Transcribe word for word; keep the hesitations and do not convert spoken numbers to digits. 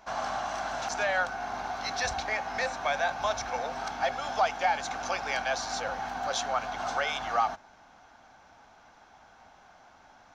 It's there. You just can't miss by that much, Cole. A move like that is completely unnecessary, unless you want to degrade your opportunity.